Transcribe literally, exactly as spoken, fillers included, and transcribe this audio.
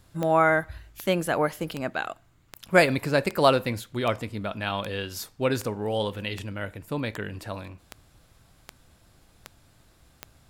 more things that we're thinking about. Right, and because I think a lot of the things we are thinking about now is what is the role of an Asian American filmmaker in telling